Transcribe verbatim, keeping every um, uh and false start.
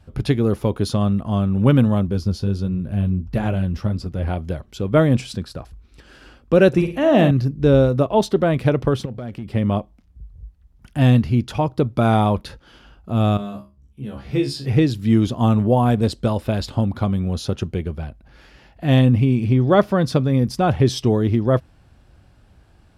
a particular focus on on women-run businesses and, and data and trends that they have there. So very interesting stuff. But at the end, the, the Ulster Bank head of personal banking came up, and he talked about uh, you know his his views on why this Belfast homecoming was such a big event. And he, he referenced something, it's not his story, he referenced